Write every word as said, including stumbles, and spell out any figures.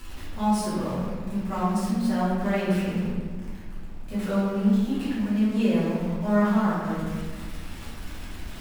Possible, he promised himself bravely. If only he could win a Yale or a Harvard.